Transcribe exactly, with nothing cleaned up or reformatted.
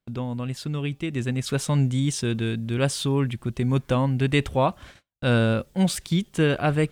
dans, dans les sonorités des années soixante-dix, de, de la soul, du côté Motown, de Détroit. Euh, on se quitte avec